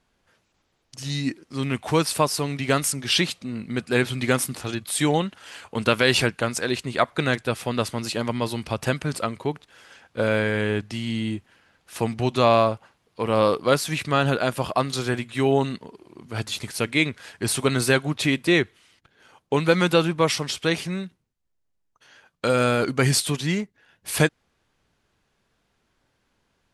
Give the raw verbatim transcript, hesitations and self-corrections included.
die so eine Kurzfassung, die ganzen Geschichten miterlebst und die ganzen Traditionen. Und da wäre ich halt ganz ehrlich nicht abgeneigt davon, dass man sich einfach mal so ein paar Tempels anguckt, äh, die vom Buddha oder weißt du, wie ich meine, halt einfach andere Religionen, hätte ich nichts dagegen. Ist sogar eine sehr gute Idee. Und wenn wir darüber schon sprechen, äh, über Historie, fällt